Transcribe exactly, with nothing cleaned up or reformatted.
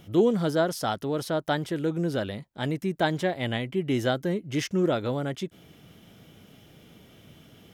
दोन हजार सात वर्सा तांचें लग्न जालें आनी ती तांच्या एन.आय.टी. डेजांतय जिष्णु राघवनाची